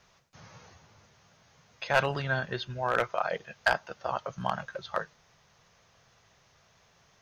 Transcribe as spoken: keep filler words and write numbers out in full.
Catalina is mortified at the thought of Monica's heart.